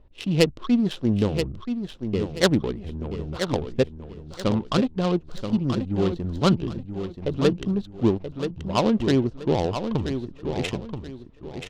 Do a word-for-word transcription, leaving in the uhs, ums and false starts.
She had previously known, had previously known everybody had known in the house, that some unacknowledged proceedings of yours in London had led to Miss Gwilt's voluntary withdrawal from her situation.